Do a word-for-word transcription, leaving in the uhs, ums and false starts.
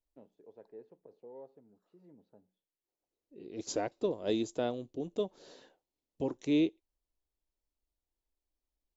No sé, o sea que eso pasó hace muchísimos años. Exacto, ahí está un punto. Porque